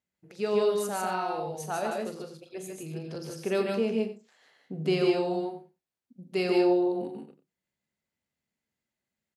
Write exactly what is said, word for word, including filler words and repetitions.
nerviosa o, ¿sabes? Cosas por el estilo. Entonces creo que debo, debo